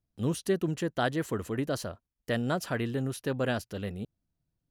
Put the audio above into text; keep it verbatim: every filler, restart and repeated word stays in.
नुस्तें तुमचें ताजें फडफडीत आसा, तेन्नाच हाडिल्लें नुस्तें बरें आसतलें न्ही?